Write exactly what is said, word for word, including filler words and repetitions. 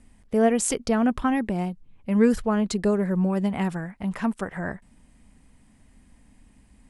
They let her sit down upon her bed, and Ruth wanted to go to her more than ever and comfort her.